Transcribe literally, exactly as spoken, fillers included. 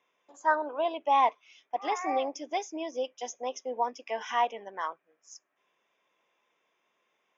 Sound really bad, but listening to this music just makes me want to go hide in the mountains.